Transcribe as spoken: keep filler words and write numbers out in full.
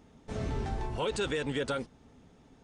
Heute werden wir dank